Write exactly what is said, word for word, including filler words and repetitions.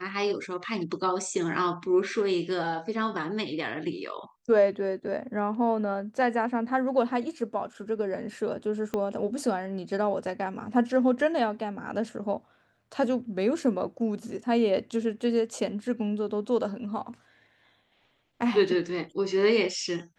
还有时候怕你不高兴，然后不如说一个非常完美一点儿的理由。对对对，然后呢，再加上他如果他一直保持这个人设，就是说我不喜欢人，你知道我在干嘛，他之后真的要干嘛的时候，他就没有什么顾忌，他也就是这些前置工作都做得很好。哎，对对对，我觉得也是。